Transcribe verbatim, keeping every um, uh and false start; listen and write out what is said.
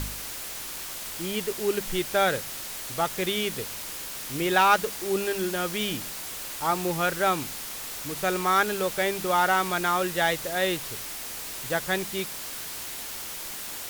ईद उल फितर, बकरीद, मिलाद उन नबी आ मुहर्रम मुसलमान लोकनि द्वारा मनाओल जाइत अछि, जखन कि